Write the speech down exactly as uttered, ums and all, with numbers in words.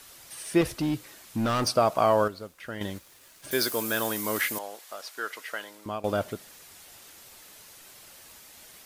fifty nonstop hours of training, physical, mental, emotional, uh, spiritual training, modeled after